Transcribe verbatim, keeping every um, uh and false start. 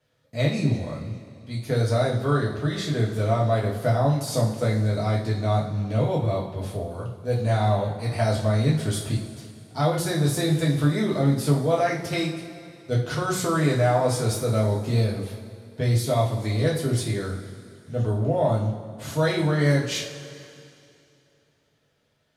anyone, because I'm very appreciative that I might have found something that I did not know about before, that now it has my interest peaked. I would say the same thing for you. I mean, so what I take, the cursory analysis that I will give based off of the answers here, number one, Frey Ranch